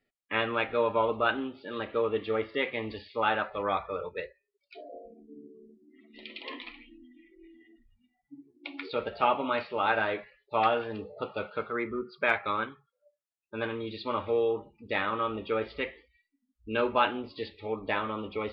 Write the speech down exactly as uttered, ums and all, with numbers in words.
and let go of all the buttons and let go of the joystick and just slide up the rock a little bit. So at the top of my slide, I pause and put the cookery boots back on, and then you just want to hold down on the joystick. No buttons, just hold down on the joystick.